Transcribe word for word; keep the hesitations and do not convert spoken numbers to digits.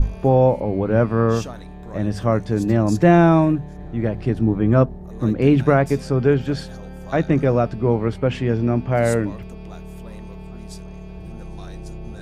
football or whatever, and it's hard to nail them down. You got kids moving up from age brackets, so there's just, I think, a lot to go over, especially as an umpire.